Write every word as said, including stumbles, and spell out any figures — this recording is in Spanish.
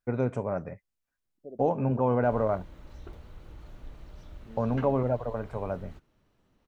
Cubierto de chocolate. O nunca volver a probar. O nunca volver a probar el chocolate.